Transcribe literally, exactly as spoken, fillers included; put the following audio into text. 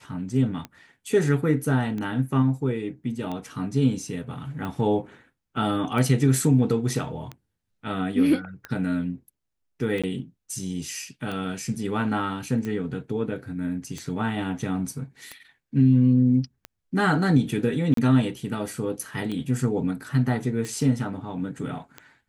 常见嘛，确实会在南方会比较常见一些吧。然后，嗯、而且这个数目都不小哦，呃，有的可能对几十呃十几万呐、甚至有的多的可能几十万呀这样子。嗯，那那你觉得，因为你刚刚也提到说彩礼，就是我们看待这个现象的话，我们主要